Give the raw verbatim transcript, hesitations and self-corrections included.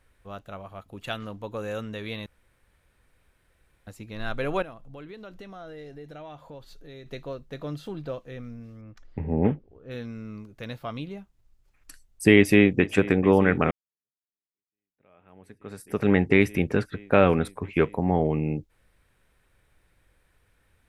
va trabajo, escuchando un poco de dónde viene. Así que nada, pero bueno, volviendo al tema de, de trabajos, eh, te, te consulto, eh, uh-huh. en, ¿tenés familia? Sí, sí, de hecho tengo un hermano. Trabajamos en cosas totalmente distintas, creo que cada uno escogió como un